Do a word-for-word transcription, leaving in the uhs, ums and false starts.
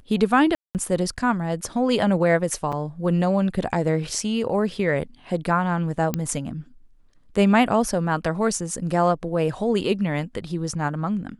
He divined at once that his comrades, wholly unaware of his fall, when no one could either see or hear it, had gone on without missing him. They might also mount their horses and gallop away wholly ignorant that he was not among them.